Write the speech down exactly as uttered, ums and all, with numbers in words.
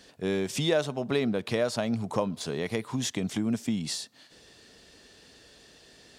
Øh, fire er så problemet, at Kaos har ingen hukommelse. Jeg kan ikke huske en flyvende fis.